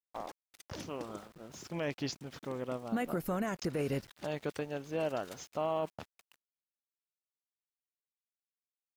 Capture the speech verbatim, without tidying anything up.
Foda-se, como é que isto não ficou gravado? Microphone activated. É que eu tenho a dizer, olha, stop.